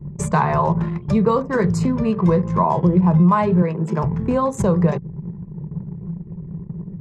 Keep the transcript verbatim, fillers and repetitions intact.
style, you go through a two-week withdrawal where you have migraines, you don't feel so good.